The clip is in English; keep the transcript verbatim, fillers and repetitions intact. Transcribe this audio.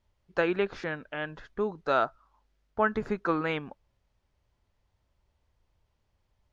the election and took the pontifical name